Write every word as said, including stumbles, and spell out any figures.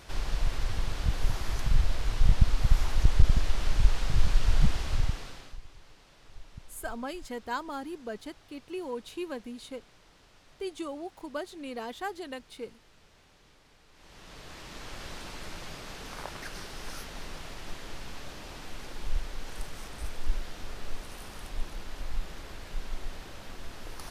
સમય જતાં મારી બચત કેટલી ઓછી વધી છે તે જોવું ખૂબ જ નિરાશાજનક છે.